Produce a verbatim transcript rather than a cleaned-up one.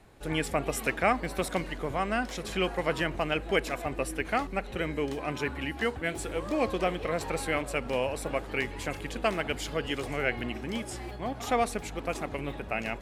To nie jest fantastyka, więc to skomplikowane. Przed chwilą prowadziłem panel Płeć a fantastyka, na którym był Andrzej Pilipiuk, więc było to dla mnie trochę stresujące, bo osoba, której książki czytam, nagle przychodzi i rozmawia jakby nigdy nic. No, trzeba sobie przygotować na pewno pytania.